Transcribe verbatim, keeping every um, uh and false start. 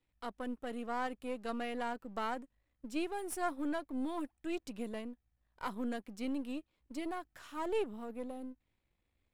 अपन परिवारकेँ गमयलाक बाद जीवनसँ हुनक मोह टूटि गेलनि आ हुनक जिनगी जेना खाली भऽ गेलनि।